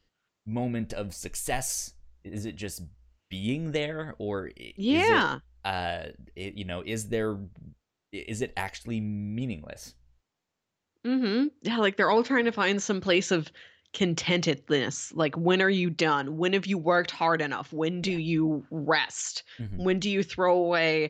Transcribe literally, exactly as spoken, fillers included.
moment of success? Is it just being there, or yeah, is it, uh, it, you know, is there, is it actually meaningless? Mm-hmm. Yeah, like they're all trying to find some place of contentedness. Like, when are you done? When have you worked hard enough? When do you rest? Mm-hmm. When do you throw away